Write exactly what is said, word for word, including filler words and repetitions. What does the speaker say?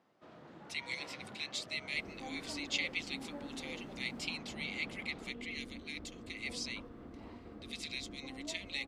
Team Wellington have clinched their maiden Overseas Champions League football title with a ten three aggregate victory over La Torca F C. The visitors won the return leg